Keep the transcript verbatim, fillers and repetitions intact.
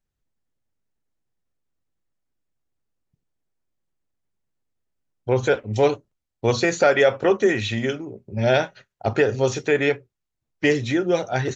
Você, vo- você estaria protegido, né? Ape- Você teria perdido a, a